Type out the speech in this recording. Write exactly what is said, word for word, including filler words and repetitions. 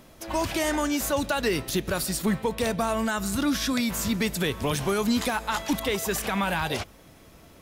Pokémoni jsou tady! Připrav si svůj pokéball na vzrušující bitvy. Vlož bojovníka a utkej se s kamarády.